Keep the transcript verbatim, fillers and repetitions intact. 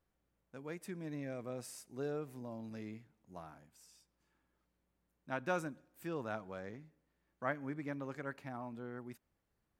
that way too many of us live lonely lives. Now, it doesn't feel that way, right? When we begin to look at our calendar, we